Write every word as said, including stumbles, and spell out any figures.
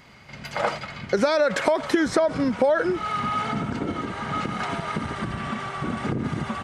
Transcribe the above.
Is that a talk to something important?